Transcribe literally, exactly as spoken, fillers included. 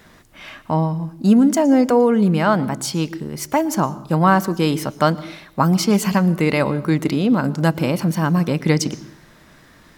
어, 이 문장을 떠올리면 마치 그 스펜서 영화 속에 있었던 왕실 사람들의 얼굴들이 막 눈앞에 삼삼하게 그려지기